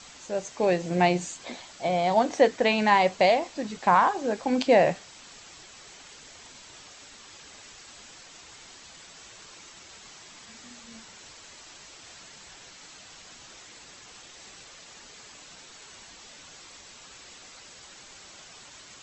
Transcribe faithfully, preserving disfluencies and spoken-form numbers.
essas coisas, mas é, onde você treina é perto de casa? Como que é?